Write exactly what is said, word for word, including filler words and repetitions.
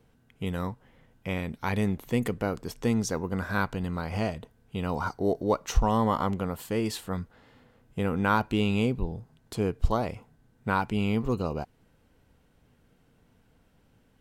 you know, and I didn't think about the things that were going to happen in my head, you know, what trauma I'm going to face from, you know, not being able to play, not being able to go back.